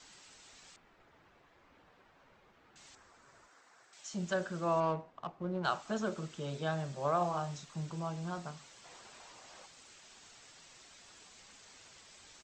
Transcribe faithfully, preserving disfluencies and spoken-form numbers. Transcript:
진짜 그거 아, 본인 앞에서 그렇게 얘기하면 뭐라고 하는지 궁금하긴 하다.